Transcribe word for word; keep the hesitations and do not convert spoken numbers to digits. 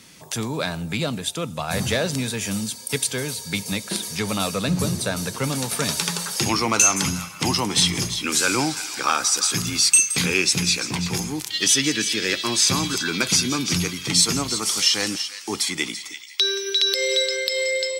To and be understood by jazz musicians, hipsters, beatniks, juvenile delinquents and the criminal fringe. Bonjour madame, bonjour monsieur. Nous allons, grâce à ce disque créé spécialement pour vous, essayer de tirer ensemble le maximum de qualité sonore de votre chaîne Haute Fidélité.